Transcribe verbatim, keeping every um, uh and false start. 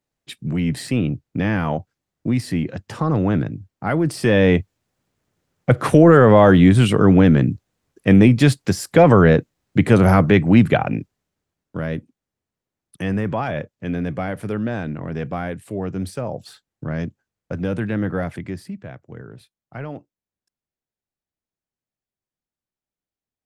we've seen. Now we see a ton of women. I would say a quarter of our users are women, and they just discover it because of how big we've gotten, right? And they buy it, and then they buy it for their men, or they buy it for themselves, right? Another demographic is C PAP wearers. I don't